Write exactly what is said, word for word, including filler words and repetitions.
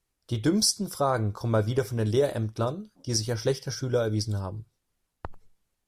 Die dümmsten Fragen kommen mal wieder von den Lehrämtlern, die sich als schlechter Schüler erwiesen haben.